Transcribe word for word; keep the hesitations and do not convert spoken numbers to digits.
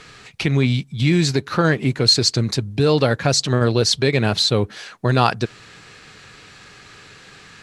can we use the current ecosystem to build our customer list big enough so we're not